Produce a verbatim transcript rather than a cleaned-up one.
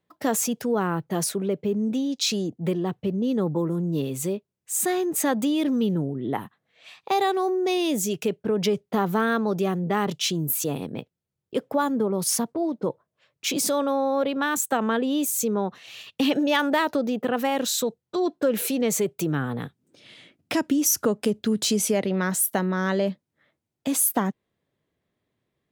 situata sulle pendici dell'Appennino bolognese senza dirmi nulla. Erano mesi che progettavamo di andarci insieme e quando l'ho saputo ci sono rimasta malissimo e mi è andato di traverso tutto il fine settimana. Capisco che tu ci sia rimasta male. È stato